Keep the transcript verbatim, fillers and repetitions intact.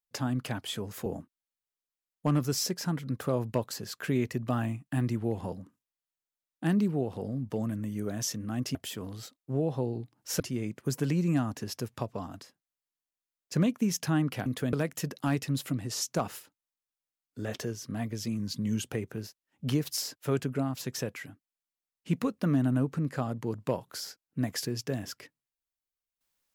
time capsule for one of the six hundred twelve boxes created by Andy Warhol. Andy Warhol, born in the U S in nineteen capsules, Warhol seventy-eight was the leading artist of pop art. To make these time capsules into selected items from his stuff, letters, magazines, newspapers, gifts, photographs, et cetera, he put them in an open cardboard box next to his desk.